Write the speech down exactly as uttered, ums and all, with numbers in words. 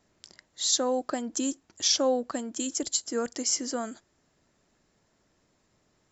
шоу кондитер четвертый сезон